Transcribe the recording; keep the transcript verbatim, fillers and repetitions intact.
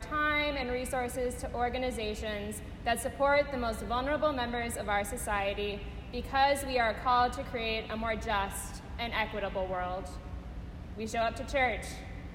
time and resources to organizations that support the most vulnerable members of our society, because we are called to create a more just and equitable world. We show up to church,